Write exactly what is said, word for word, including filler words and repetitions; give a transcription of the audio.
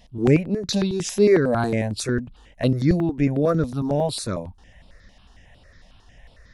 "Wait until you see her," I answered, "and you will be one of them also."